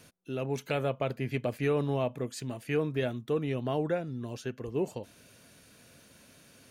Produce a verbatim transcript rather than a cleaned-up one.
La buscada participación o aproximación de Antonio Maura no se produjo.